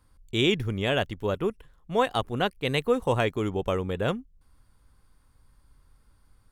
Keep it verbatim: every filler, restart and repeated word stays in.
এই ধুনীয়া ৰাতিপুৱাটোত মই আপোনাক কেনেকৈ সহায় কৰিব পাৰোঁ মেডাম?